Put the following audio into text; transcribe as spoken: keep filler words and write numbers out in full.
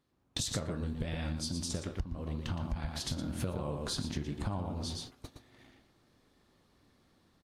discover new bands instead of promoting Tom Paxton and Phil Ochs and Judy Collins.